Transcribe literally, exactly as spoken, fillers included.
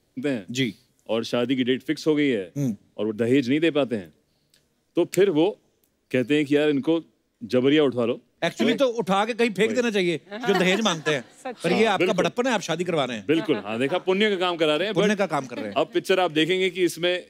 हैं जी और शादी की डेट फिक्स हो गई है और वो दहेज नहीं दे पाते हैं, तो फिर वो कहते हैं कि यार इनको जबरिया उठवा लो। एक्चुअली तो उठा के कहीं फेंक देना चाहिए जो दहेज मांगते हैं, पर ये आपका बड़प्पन है, आप शादी करवा रहे हैं। बिल्कुल, हाँ देखा, पुण्य का काम करा रहे हैं, पुण्य का काम कर रहे हैं। अब पिक्चर आप देखेंगे कि इसमें